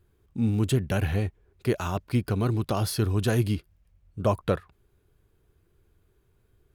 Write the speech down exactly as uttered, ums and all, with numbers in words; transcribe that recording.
مجھے ڈر ہے کہ آپ کی کمر متاثر ہو جائے گی۔ (ڈاکٹر)